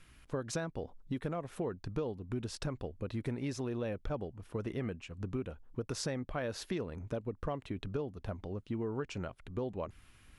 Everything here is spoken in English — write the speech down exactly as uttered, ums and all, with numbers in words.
For example, you cannot afford to build a Buddhist temple, but you can easily lay a pebble before the image of the Buddha with the same pious feeling that would prompt you to build a temple if you were rich enough to build one.